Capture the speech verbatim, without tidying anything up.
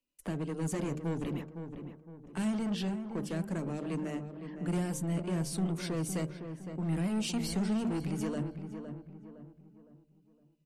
ставили лазарет вовремя. Айлин же, хоть и окровавленная, грязная и осунувшаяся, умирающей все же не выглядела.